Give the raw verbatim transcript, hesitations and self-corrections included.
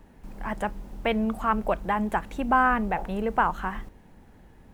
อาจจะเป็นความกดดันจากที่บ้านแบบนี้หรือเปล่าคะ